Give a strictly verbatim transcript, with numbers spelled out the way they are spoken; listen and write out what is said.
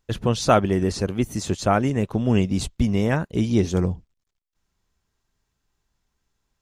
Responsabile dei servizi sociali nei comuni di Spinea e Jesolo.